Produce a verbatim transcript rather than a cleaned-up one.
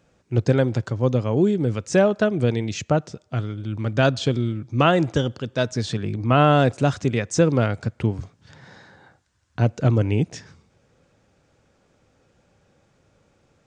נותן להם את הכבוד הראוי, מבצע אותם, ואני נשפט על מדד של מה האינטרפרטציה שלי, מה הצלחתי לייצר מהכתוב. את אמנית?